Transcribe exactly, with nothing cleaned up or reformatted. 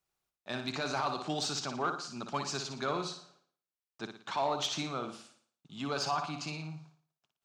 And because of how the pool system works and the point system goes, the college team of U S hockey team